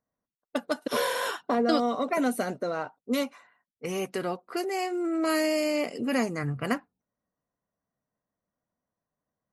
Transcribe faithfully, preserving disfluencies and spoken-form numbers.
あでもの、岡野さんとはね、えっと、ろくねんまえぐらいなのかな。